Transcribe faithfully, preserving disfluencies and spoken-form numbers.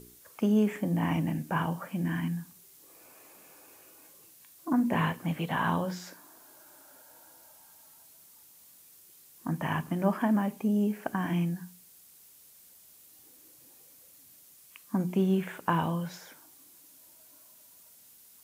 tief in deinen Bauch hinein und atme wieder aus und atme noch einmal tief ein und tief aus